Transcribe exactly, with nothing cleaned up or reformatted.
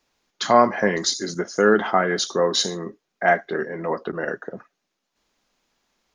Tom Hanks is the third highest grossing actor in North America.